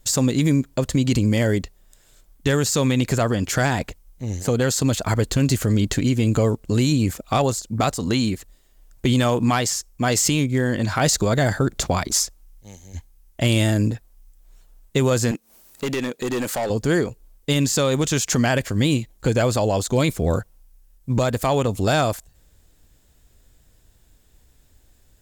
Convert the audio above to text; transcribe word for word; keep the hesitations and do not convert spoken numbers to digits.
so many, even up to me getting married, there were so many, because I ran track. Mm-hmm. So there's so much opportunity for me to even go leave. I was about to leave. But, you know, my my senior year in high school, I got hurt twice. Mm-hmm. And it wasn't, it didn't, it didn't follow through. And so it was just traumatic for me because that was all I was going for. But if I would have left,